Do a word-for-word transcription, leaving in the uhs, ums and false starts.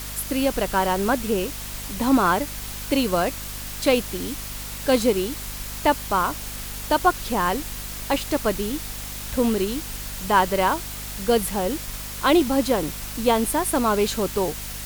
स्त्रीय प्रकारांमध्ये धमार, त्रिवट, चैती, कजरी, टप्पा, तपख्याल, अष्टपदी, ठुमरी, दादरा, गझल आणि भजन यांचा समावेश होतो.